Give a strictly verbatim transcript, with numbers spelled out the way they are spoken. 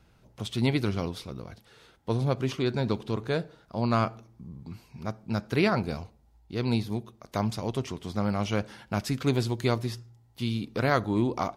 Proste nevydržali usledovať. Potom sme prišli jednej doktorke a ona na, na triangel, jemný zvuk, a tam sa otočil. To znamená, že na citlivé zvuky autisti reagujú a